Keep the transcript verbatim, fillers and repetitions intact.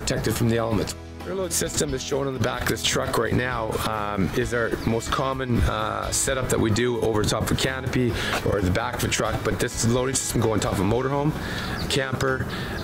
protected from the elements. The rear load system is shown on the back of this truck right now um, is our most common uh, setup that we do over top of a canopy or the back of a truck, but this loading system go on top of a motorhome, camper,